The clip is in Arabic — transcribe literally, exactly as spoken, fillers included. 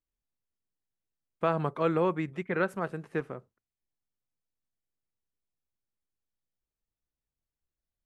فاهمك، اه، اللي هو بيديك الرسمة عشان انت تفهم.